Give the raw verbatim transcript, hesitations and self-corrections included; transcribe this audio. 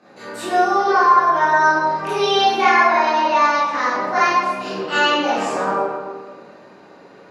Tomorrow clears away the complex and the soul.